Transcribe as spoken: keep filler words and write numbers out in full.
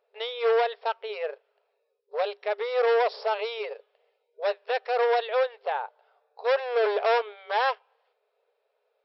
الغني والفقير والكبير والصغير والذكر والأنثى، كل الأمة